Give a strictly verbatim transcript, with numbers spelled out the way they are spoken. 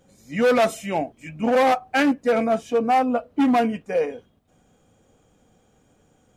violation du droit international humanitaire.